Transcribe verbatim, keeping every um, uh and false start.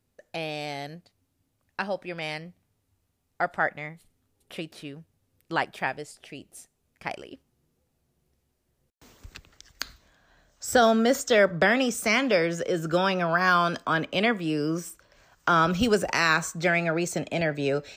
And I hope your man or partner treats you like Travis treats Kylie. So Mister Bernie Sanders is going around on interviews. Um, he was asked during a recent interview